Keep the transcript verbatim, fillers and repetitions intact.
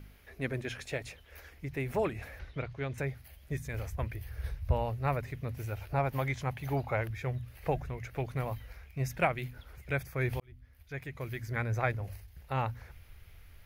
nie będziesz chcieć i tej woli brakującej nic nie zastąpi, bo nawet hipnotyzer, nawet magiczna pigułka, jakby się połknął czy połknęła, nie sprawi wbrew twojej woli, że jakiekolwiek zmiany zajdą. A